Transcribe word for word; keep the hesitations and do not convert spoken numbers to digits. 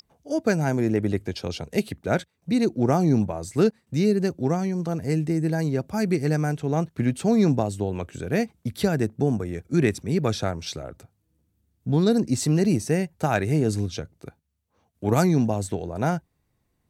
Oppenheimer ile birlikte çalışan ekipler, biri uranyum bazlı, diğeri de uranyumdan elde edilen yapay bir element olan plütonyum bazlı olmak üzere iki adet bombayı üretmeyi başarmışlardı. Bunların isimleri ise tarihe yazılacaktı. Uranyum bazlı olana